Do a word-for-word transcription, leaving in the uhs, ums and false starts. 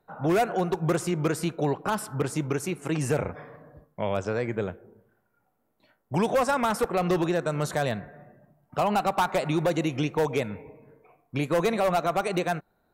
bulan untuk bersih-bersih kulkas, bersih-bersih freezer. Oh, maksudnya gitu lah. Glukosa masuk dalam tubuh kita teman-teman sekalian. Kalau nggak kepake diubah jadi glikogen. Glikogen kalau nggak kepake dia akan